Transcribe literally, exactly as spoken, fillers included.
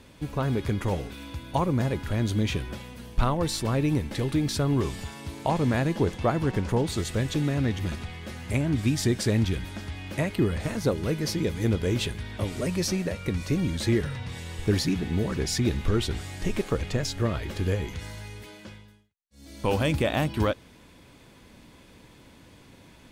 climate control, automatic transmission, power sliding and tilting sunroof, automatic with driver control suspension management, and V six engine. Acura has a legacy of innovation, a legacy that continues here. There's even more to see in person. Take it for a test drive today. Pohanka Acura